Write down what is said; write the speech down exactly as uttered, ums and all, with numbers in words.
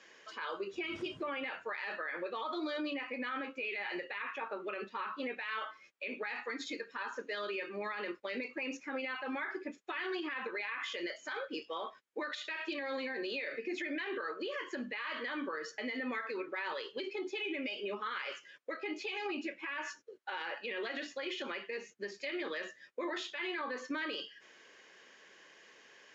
Child, we can't keep going up forever. And with all the looming economic data and the backdrop of what I'm talking about in reference to the possibility of more unemployment claims coming out, the market could finally have the reaction that some people were expecting earlier in the year. Because remember, we had some bad numbers and then the market would rally. We've continued to make new highs. We're continuing to pass uh, you know, legislation like this, the stimulus, where we're spending all this money.